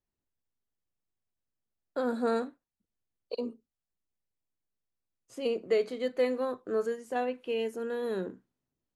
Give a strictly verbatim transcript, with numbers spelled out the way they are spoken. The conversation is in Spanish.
Ajá. Sí, sí, de hecho yo tengo, no sé si sabe qué es una.